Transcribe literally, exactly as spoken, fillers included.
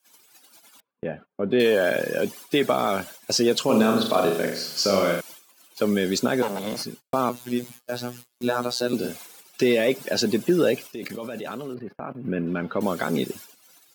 Ja, og det er, det er bare, altså jeg tror nærmest bare det er facts. Så øh, som øh, vi snakkede om, bare fordi altså, lærer dig selv det. Det er ikke, altså det bider ikke. Det kan godt være, det er anderledes i starten, men man kommer i gang i det.